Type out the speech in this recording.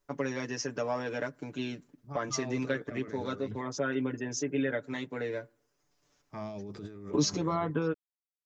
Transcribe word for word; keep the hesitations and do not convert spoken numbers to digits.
पड़ेगा जैसे दवा वगैरह, क्योंकि हाँ पाँच हाँ, छह वो दिन तो का रखना ट्रिप पड़ेगा होगा तो भाई। थोड़ा सा इमरजेंसी के लिए रखना ही पड़ेगा। हाँ वो तो जरूर रखना उसके पड़ेगा भाई। बाद